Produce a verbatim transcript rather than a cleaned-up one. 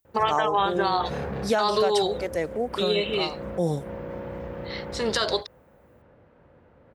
맞아, 나오고 맞아. 이야기가 나도 적게 되고 이해해. 그러니까 어. 진짜 어